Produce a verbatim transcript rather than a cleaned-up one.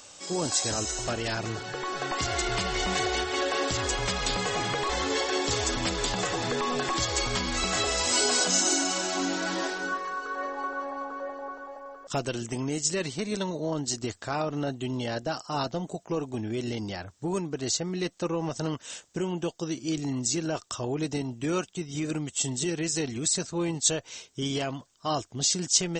Hoe ontseer al paar jaren. Qadrli dinleyiciler, her yılın onuncu dekabrına dünyada Adam Hukukları Günü bellenýär. Bugün Birleşen Milletler Romasynyň bir bin dokuz yüz ellinji ýyla kabul eden dört yüz ýygrimi üçinji rezolýusiýasy boýunça ýam altmış ýyl çember